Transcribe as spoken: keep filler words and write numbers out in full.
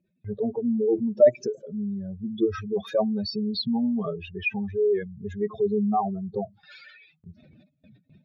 Donc on me recontacte, mais vu que je dois refaire mon assainissement, je vais changer, je vais creuser une mare en même temps.